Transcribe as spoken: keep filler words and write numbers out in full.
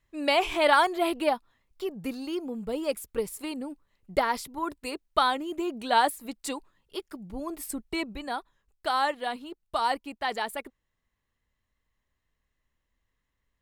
ਮੈਂ ਹੈਰਾਨ ਰਹਿ ਗਿਆ ਕੀ ਦਿੱਲੀ ਮੁੰਬਈ ਐਕਸਪ੍ਰੈਸਵੇਅ ਨੂੰ ਡੈਸ਼ਬੋਰਡ 'ਤੇ ਪਾਣੀ ਦੇ ਗਲਾਸ ਵਿੱਚੋਂ ਇੱਕ ਬੂੰਦ ਸੁੱਟੇ ਬਿਨਾਂ ਕਾਰ ਰਾਹੀਂ ਪਾਰ ਕੀਤਾ ਜਾ ਸਕਦਾ ਹੈ।